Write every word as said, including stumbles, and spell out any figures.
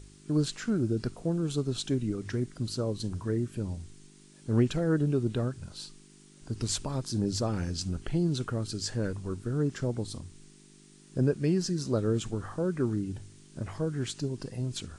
It was true that the corners of the studio draped themselves in gray film and retired into the darkness, that the spots in his eyes and the pains across his head were very troublesome, and that Maisie's letters were hard to read and harder still to answer.